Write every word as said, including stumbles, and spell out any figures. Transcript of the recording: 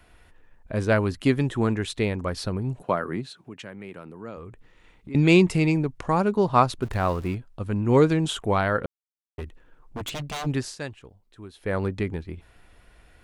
as I was given to understand by some inquiries which I made on the road, in maintaining the prodigal hospitality of a northern squire, which he deemed essential to his family dignity.